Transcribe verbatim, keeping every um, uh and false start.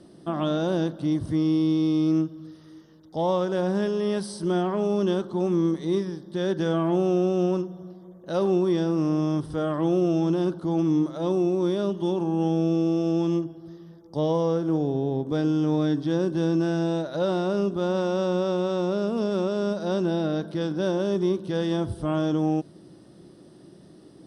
عاكفين قال هل يسمعونكم إذ تدعون أو ينفعونكم أو يضرون قالوا بل وجدنا آباءنا كذلك يفعلون